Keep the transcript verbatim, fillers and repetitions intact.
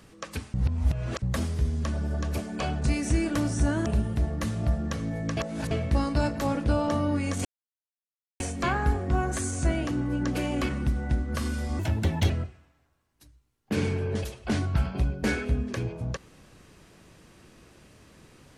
Desilusão. Quando acordou e estava sem ninguém.